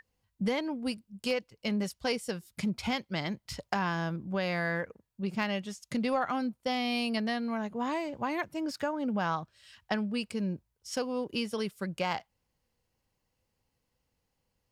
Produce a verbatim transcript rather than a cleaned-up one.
then we get in this place of contentment um, where we kind of just can do our own thing. And then we're like, why, why aren't things going well? And we can so easily forget